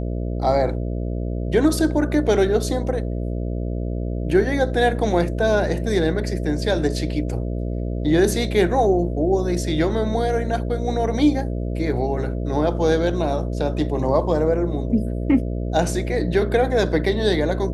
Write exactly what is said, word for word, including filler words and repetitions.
A ver, yo no sé por qué, pero yo siempre, yo llegué a tener como esta, este dilema existencial de chiquito. Y yo decía que no, joder, y si yo me muero y nazco en una hormiga, qué bola, no voy a poder ver nada. O sea, tipo, no voy a poder ver el mundo. Así que yo creo que de pequeño llegué a la conclusión